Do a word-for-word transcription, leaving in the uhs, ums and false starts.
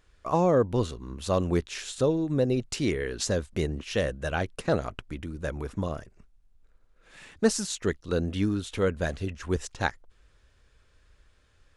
Our bosoms on which so many tears have been shed that I cannot bedew them with mine." Missus Strickland used her advantage with tact.